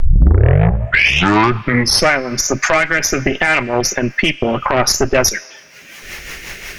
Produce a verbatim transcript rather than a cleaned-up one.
In silence, the progress of the animals and people across the desert.